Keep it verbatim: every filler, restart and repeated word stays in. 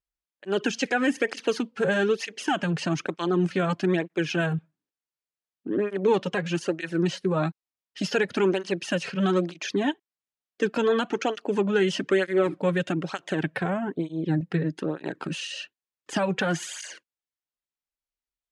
No też ciekawe jest, w jaki sposób Lucja pisała tę książkę, bo ona mówiła o tym jakby, że nie było to tak, że sobie wymyśliła historię, którą będzie pisać chronologicznie, tylko no na początku w ogóle jej się pojawiła w głowie ta bohaterka i jakby to jakoś cały czas